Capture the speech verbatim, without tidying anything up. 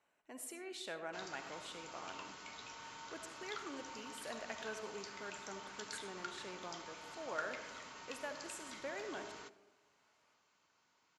and series showrunner Michael Chabon. What's clear from the piece, and echoes what we've heard from Kurtzman and Chabon before, is that this is very much